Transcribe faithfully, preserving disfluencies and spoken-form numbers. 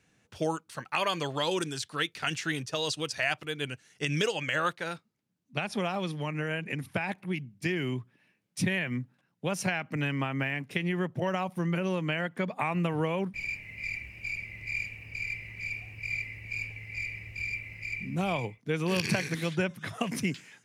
report from out on the road in this great country and tell us what's happening in, in middle America? That's what I was wondering. In fact, we do. Tim, what's happening, my man? Can you report out from middle America on the road? No, there's a little technical difficulty.